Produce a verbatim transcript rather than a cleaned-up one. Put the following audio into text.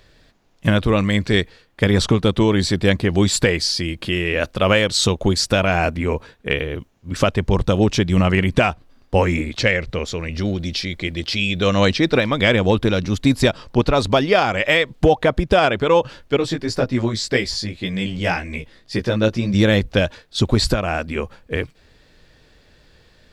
E naturalmente, cari ascoltatori, siete anche voi stessi che attraverso questa radio eh, vi fate portavoce di una verità. Poi certo sono i giudici che decidono eccetera, e magari a volte la giustizia potrà sbagliare, eh, può capitare, però, però siete stati voi stessi che negli anni siete andati in diretta su questa radio, eh,